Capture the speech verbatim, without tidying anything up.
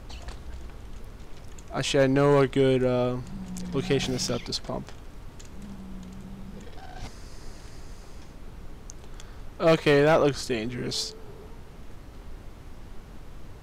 Actually, I know a good uh, location to set up this pump. Okay, that looks dangerous.